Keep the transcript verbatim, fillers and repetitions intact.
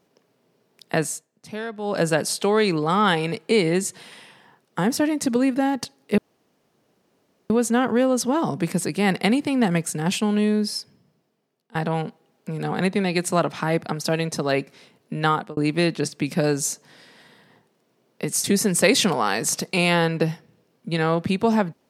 As terrible as that storyline is, I'm starting to believe that it, it was not real as well. Because again, anything that makes national news, I don't, you know, anything that gets a lot of hype, I'm starting to like not believe it just because it's too sensationalized. And, you know, people have